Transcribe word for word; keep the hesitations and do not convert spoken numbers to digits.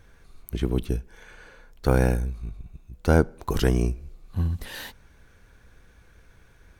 v životě. To je, to je koření. Hmm.